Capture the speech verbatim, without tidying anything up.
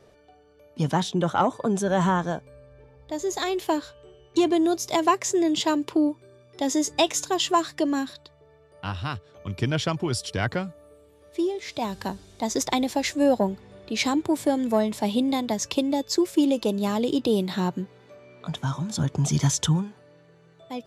Wir waschen doch auch unsere Haare. Das ist einfach. Ihr benutzt Erwachsenen-Shampoo. Das ist extra schwach gemacht. Aha, und Kindershampoo ist stärker? Viel stärker. Das ist eine Verschwörung. Die Shampoo-Firmen wollen verhindern, dass Kinder zu viele geniale Ideen haben. Und warum sollten sie das tun? Weil